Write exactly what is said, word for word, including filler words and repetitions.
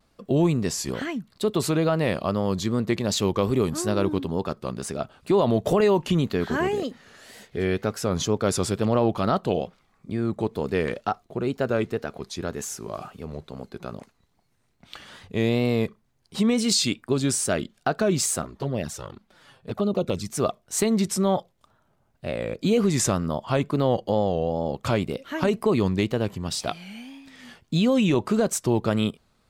多いんですよ、はい、ちょっとそれがねあの自分的な消化不良につながることも多かったんですが、今日はもうこれを機にということで、はい、えー、たくさん紹介させてもらおうかなということで、あ、これいただいてたこちらですわ、読もうと思ってたの、えー、姫路市ごじゅっさい赤石さん、智也さん、この方実は先日の、えー、家藤さんの俳句の回で俳句を読んでいただきました、はい、いよいよくがつとおかに